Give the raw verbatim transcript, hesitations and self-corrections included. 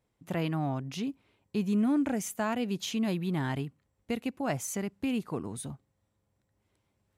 treno oggi e di non restare vicino ai binari, perché può essere pericoloso.